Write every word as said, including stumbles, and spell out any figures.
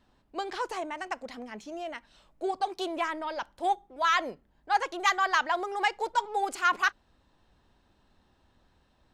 มึงเข้าใจไหมตั้งแต่กูทำงานที่นี่นะกูต้องกินยานอนหลับทุกวันนอกจากกินยานอนหลับแล้วมึงรู้ไหมกูต้องบูชาพระ